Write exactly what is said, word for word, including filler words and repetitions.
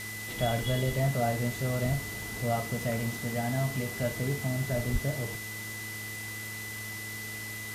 Start कर लेते हैं। तो आइकन शो हो रहे हैं, तो आपको सेटिंग्स पे जाना है और क्लिक करते ही फ़ोन सेटिंग पे